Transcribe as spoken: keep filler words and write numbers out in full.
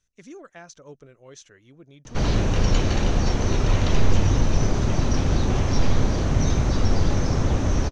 If you were asked to open an oyster, you would need to...